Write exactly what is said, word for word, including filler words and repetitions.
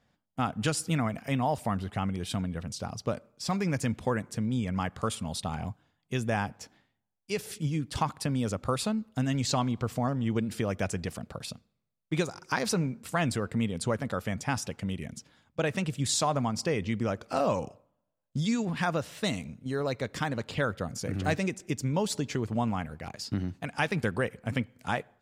Uh, just, you know, in, in all forms of comedy, there's so many different styles. But something that's important to me in my personal style is that if you talk to me as a person and then you saw me perform, you wouldn't feel like that's a different person. Because I have some friends who are comedians who I think are fantastic comedians. But I think if you saw them on stage, you'd be like, oh, you have a thing. You're like a kind of a character on stage. Mm-hmm. I think it's it's mostly true with one-liner guys. Mm-hmm. And I think they're great. I think I